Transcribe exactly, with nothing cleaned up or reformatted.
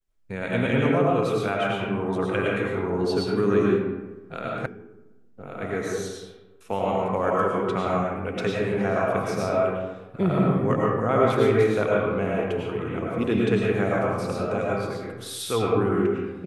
Yeah, and, and a lot of those fashion rules or etiquette rules have really, uh, uh, I guess, fallen apart over time. You know, taking your hat off inside. Um, where, where I was raised, that was mandatory. You know, if you didn't take your hat off inside, that was like, so rude.